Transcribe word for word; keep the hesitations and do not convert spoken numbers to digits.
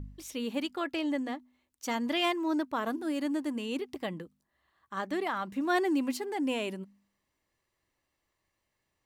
ശ്രീഹരിക്കോട്ടയിൽ നിന്ന് ചന്ദ്രയാൻ മൂന്ന് പറന്നുയരുന്നത് നേരിട്ട് കണ്ടു. അതൊരു അഭിമാന നിമിഷം തന്നെയായിരുന്നു.